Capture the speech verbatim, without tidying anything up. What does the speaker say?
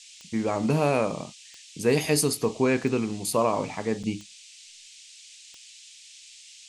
بيبقى عندها زي حصص تقوية كده للمصارعة والحاجات دي.